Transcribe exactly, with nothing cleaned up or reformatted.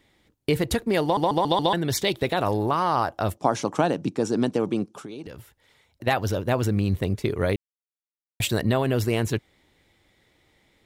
If it took me a long, long, long, long, long the mistake, they got a lot of partial credit because it meant they were being creative. That was a that was a mean thing too, right? That no one knows the answer.